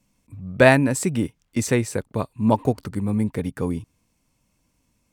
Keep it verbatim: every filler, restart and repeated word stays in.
Band ꯑꯁꯤꯒꯤ ꯏꯁꯩ ꯁꯛꯄ ꯃꯀꯣꯛꯇꯨꯒꯤ ꯃꯃꯤꯡ ꯀꯔꯤ ꯀꯧꯏ?